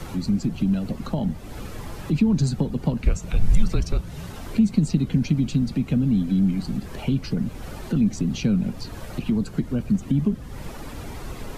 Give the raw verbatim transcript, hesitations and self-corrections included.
musings at gmail dot com. If you want to support the podcast and newsletter, please consider contributing to become an E V Musings patron. The link's in the show notes. If you want a quick reference ebook,